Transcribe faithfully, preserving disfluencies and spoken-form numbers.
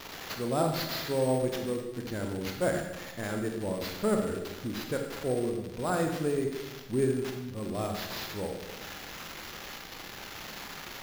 The last straw which broke the camel's back, and it was Herbert who stepped forward blithely with the last straw.